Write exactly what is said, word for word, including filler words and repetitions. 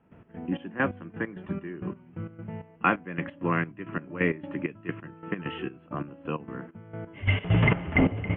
You should have some things to do. I've been exploring different ways to get different finishes on the silver.